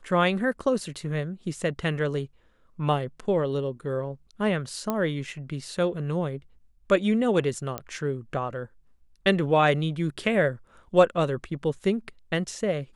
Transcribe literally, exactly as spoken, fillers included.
Drawing her closer to him, he said tenderly, "My poor little girl, I am sorry you should be so annoyed, but you know it is not true, daughter. And why need you care what other people think and say?"